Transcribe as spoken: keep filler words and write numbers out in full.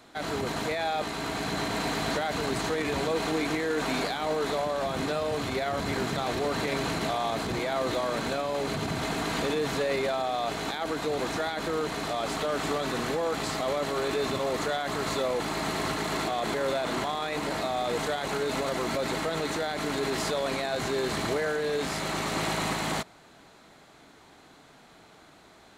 Tractor with cab. Tractor was traded locally here. The hours are unknown. The hour meter is not working, uh, so the hours are unknown. It is a uh, average older tractor. Uh, starts, runs, and works. However, it is an old tractor, so uh, bear that in mind. Uh, the tractor is one of our budget-friendly tractors. It is selling as is, where is.